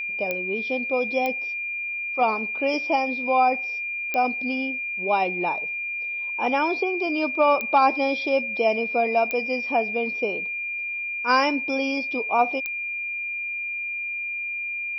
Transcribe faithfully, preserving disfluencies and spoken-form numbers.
television projects from Chris Hemsworth's company Wildlife. Announcing the new pro- partnership, Jennifer Lopez's husband said, "I am pleased to officially